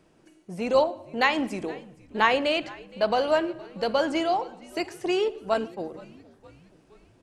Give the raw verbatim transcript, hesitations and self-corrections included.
zero nine zero nine eight one one zero zero six three one four.